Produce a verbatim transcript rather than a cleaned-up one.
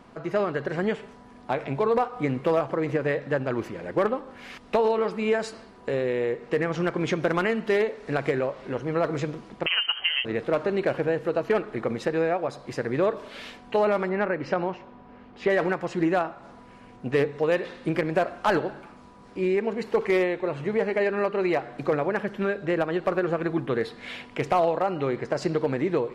Garantizado durante tres años en Córdoba y en todas las provincias de, de Andalucía, ¿de acuerdo? Todos los días eh, tenemos una comisión permanente en la que lo, los miembros de la comisión, la directora técnica, el jefe de explotación, el comisario de aguas y servidor, todas las mañanas revisamos si hay alguna posibilidad de poder incrementar algo. Y hemos visto que con las lluvias que cayeron el otro día y con la buena gestión de la mayor parte de los agricultores, que está ahorrando y que está siendo comedido